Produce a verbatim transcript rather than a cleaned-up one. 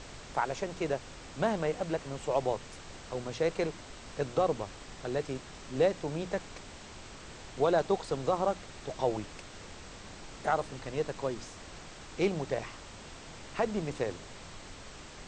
فعلشان كده مهما يقابلك من صعوبات أو مشاكل، الضربة التي لا تميتك ولا تقسم ظهرك تقويك. اعرف إمكانياتك كويس، إيه المتاح. هدي مثال،